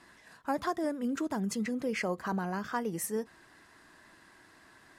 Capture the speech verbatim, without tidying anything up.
而他的民主党竞争对手卡马拉哈里斯